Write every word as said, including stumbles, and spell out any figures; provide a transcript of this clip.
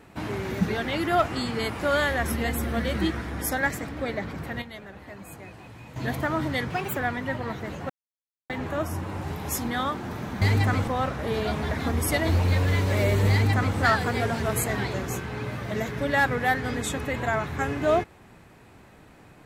de Río Negro y de toda la ciudad de Cipolletti son las escuelas que están en emergencia. No estamos en el puente solamente por los descuentos, sino estamos por eh, las condiciones eh, en las que estamos trabajando los docentes. En la escuela rural donde yo estoy trabajando,